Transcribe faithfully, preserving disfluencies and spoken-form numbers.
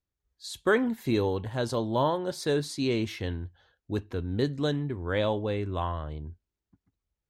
Springfield has a long association with the Midland Railway line.